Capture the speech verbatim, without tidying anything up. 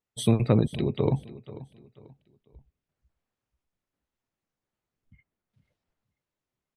そのためってこと？